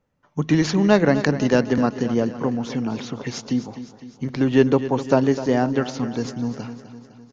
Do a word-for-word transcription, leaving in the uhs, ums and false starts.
Utiliza una gran cantidad de material promocional sugestivo, incluyendo postales de Anderson desnuda.